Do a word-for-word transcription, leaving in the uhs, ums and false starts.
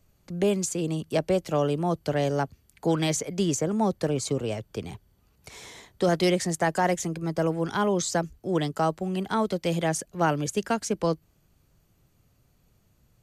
bensiini- ja petrolimoottoreilla, kunnes dieselmoottori syrjäytti ne. tuhatyhdeksänsataakahdeksankymmentäluvun alussa Uudenkaupungin autotehdas valmisti kaksi polttoainetta